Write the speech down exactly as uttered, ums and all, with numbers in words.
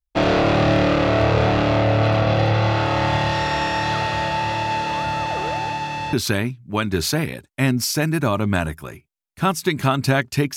To say, when to say it, and send it automatically. Constant Contact takes